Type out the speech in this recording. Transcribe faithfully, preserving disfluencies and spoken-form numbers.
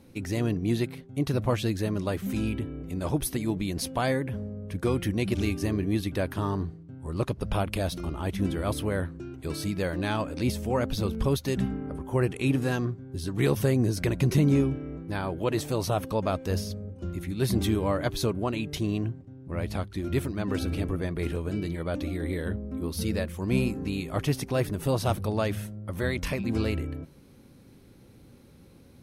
examined music into the Partially Examined Life feed in the hopes that you will be inspired to go to nakedly examined music dot com or look up the podcast on iTunes or elsewhere. You'll see there are now at least four episodes posted. I've recorded eight of them. This is a real thing. This is going to continue. Now, what is philosophical about this? If you listen to our episode one eighteen, where I talk to different members of Camper Van Beethoven than you're about to hear here, you will see that for me, the artistic life and the philosophical life are very tightly related.